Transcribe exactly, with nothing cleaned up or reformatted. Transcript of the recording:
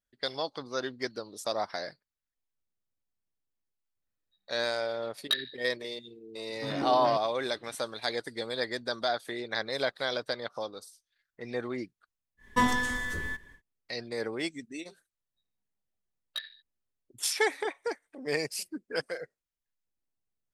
كان موقف ظريف جدا بصراحة يعني. آه في ايه تاني؟ اه اقول لك مثلا من الحاجات الجميلة جدا بقى، فين هنقلك نقلة تانية خالص. النرويج. النرويج دي. ماشي.